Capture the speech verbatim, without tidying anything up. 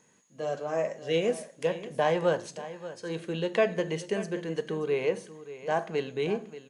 the rays get diverged. So if you look at the distance between the two rays, that will be